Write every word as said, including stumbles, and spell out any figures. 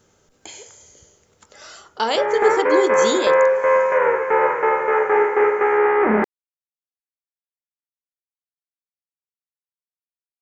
А это выходной день.